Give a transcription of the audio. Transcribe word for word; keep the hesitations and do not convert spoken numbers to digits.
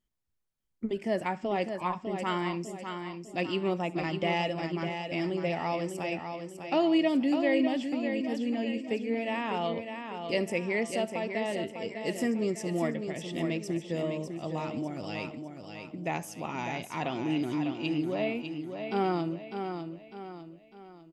Because I feel like because oftentimes, like, oftentimes, like even with like my dad and like my family, they're always like, "Oh, we don't do very much for you because we know you figure it out." And to hear stuff like that, it, it, it sends me into more depression. It makes me feel a lot more like that's why I don't lean on you anyway. Um, um, um.